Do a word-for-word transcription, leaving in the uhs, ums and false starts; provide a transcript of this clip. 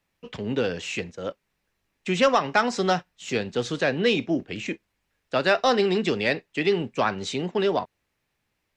同的选择。九仙网当时呢选择是在内部培训，早在二零零九年决定转型互联网